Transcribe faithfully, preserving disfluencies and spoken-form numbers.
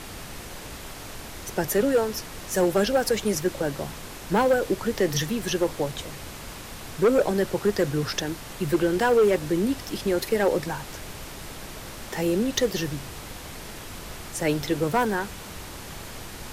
Spacerując, zauważyła coś niezwykłego. Małe, ukryte drzwi w żywopłocie. Były one pokryte bluszczem i wyglądały, jakby nikt ich nie otwierał od lat. Tajemnicze drzwi. Zaintrygowana,